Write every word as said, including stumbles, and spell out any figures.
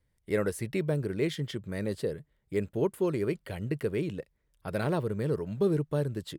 என்னோட Citibank relationship manager என் போர்ட்ஃபோலியோவை கண்டுக்கவே இல்ல, அதனால அவர் மேல ரொம்ப வெறுப்பா இருந்துச்சு.